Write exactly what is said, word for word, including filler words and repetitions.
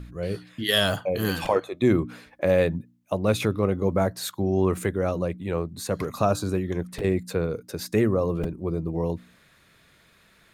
right? Yeah, and yeah. It's hard to do. And unless you're going to go back to school or figure out like, you know, separate classes that you're going to take to to stay relevant within the world,